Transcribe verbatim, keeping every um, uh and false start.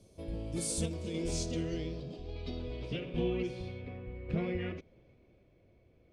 There's something stirring, that voice calling out.